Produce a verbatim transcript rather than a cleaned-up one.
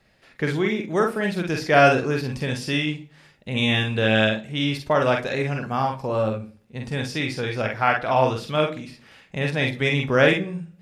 Because we, we're friends with this guy that lives in Tennessee, and uh, he's part of like the eight hundred mile club in Tennessee, so he's like hiked all the Smokies. And his name's Benny Braden.